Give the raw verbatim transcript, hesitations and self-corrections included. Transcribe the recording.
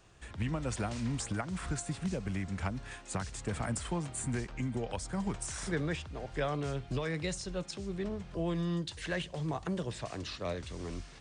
Wie man das Lanz langfristig wiederbeleben kann, sagt der Vereinsvorsitzende Ingo Oskar Hutz. Wir möchten auch gerne neue Gäste dazu gewinnen und vielleicht auch mal andere Veranstaltungen.